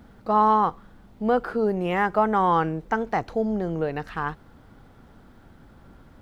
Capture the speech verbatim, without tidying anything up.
ก็เมื่อคืนนี้ก็นอนตั้งแต่ทุ่มหนึ่งเลยนะคะ